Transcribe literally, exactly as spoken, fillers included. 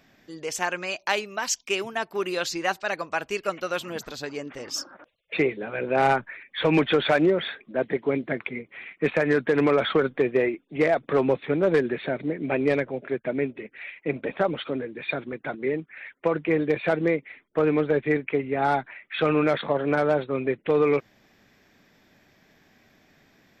El desarme, hay más que una curiosidad para compartir con todos nuestros oyentes. Sí, la verdad, son muchos años. Date cuenta que este año tenemos la suerte de ya promocionar el desarme. Mañana concretamente empezamos con el desarme también, porque el desarme podemos decir que ya son unas jornadas donde todos los